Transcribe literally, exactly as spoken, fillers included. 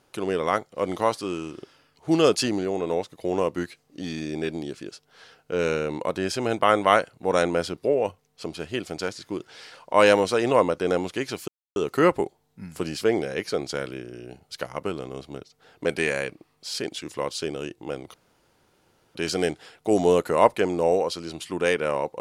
kilometer lang, og den kostede et hundrede og ti millioner norske kroner at bygge i nitten niogfirs. Øhm, og det er simpelthen bare en vej, hvor der er en masse broer, som ser helt fantastisk ud. Og jeg må så indrømme, at den er måske ikke så fed at køre på, mm. fordi svingene er ikke sådan særlig skarpe eller noget som helst. Men det er en sindssygt flot sceneri. Man det er sådan en god måde at køre op gennem Norge, og så ligesom slutte af deroppe.